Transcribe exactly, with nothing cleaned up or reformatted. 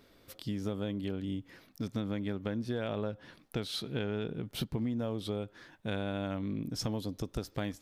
za węgiel i że ten węgiel będzie, ale też e, przypominał, że e, samorząd to też państwo